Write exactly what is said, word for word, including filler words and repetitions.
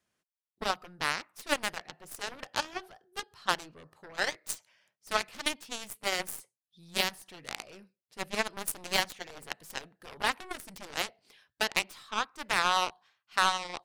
Welcome back to another episode of the Potty Report. So I kind of teased this yesterday. So if you haven't listened to yesterday's episode, go back and listen to it. But I talked about how